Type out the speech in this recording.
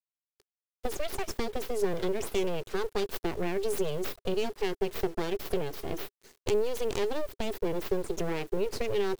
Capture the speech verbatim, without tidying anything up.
His research focuses on understanding a complex but rare disease, idiopathic fibrotic stenosis, and using evidence-based medicine to derive new treatment